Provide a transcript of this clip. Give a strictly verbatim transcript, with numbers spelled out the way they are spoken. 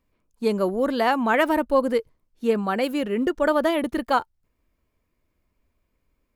எங்க ஊர்ல மழை வரப்போகுது, என் மனைவி ரெண்டு புடவை தான் எடுத்திருக்கா.